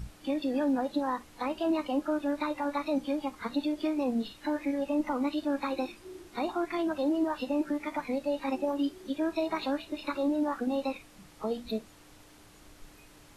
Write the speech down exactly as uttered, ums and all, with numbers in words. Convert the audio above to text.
きゅうじゅうよんのいちは、体験や健康状態等がせんきゅうひゃくはちじゅうきゅうねんに失踪する以前と同じ状態です。再崩壊の原因は自然風化と推定されており、異常性が消失した原因は不明です。ご一致。